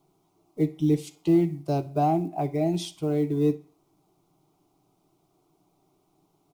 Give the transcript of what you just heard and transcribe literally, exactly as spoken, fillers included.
It lifted the ban against trade with